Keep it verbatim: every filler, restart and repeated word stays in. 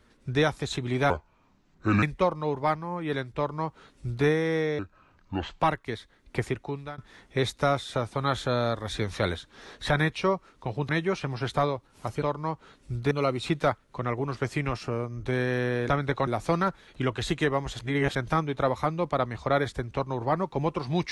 de accesibilidad, el entorno urbano y el entorno de los parques que circundan estas zonas uh, residenciales. Se han hecho, conjunto con ellos, hemos estado haciendo torno dando la visita con algunos vecinos uh, de con la zona, y lo que sí que vamos a seguir sentando y trabajando para mejorar este entorno urbano, como otros muchos